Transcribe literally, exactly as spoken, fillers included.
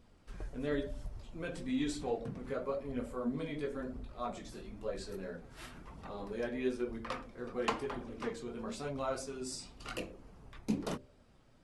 And they're meant to be useful. We've got, you know, for many different objects that you can place in there. Um, the idea is that we, everybody typically takes with them our sunglasses,